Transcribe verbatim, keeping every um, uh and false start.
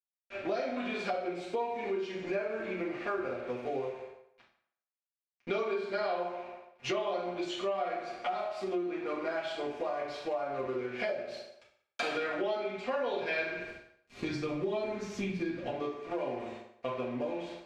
Languages have been spoken which you've never even heard of before. Notice now, John describes absolutely no national flags flying over their heads. So their one eternal head is the one seated on the throne of the most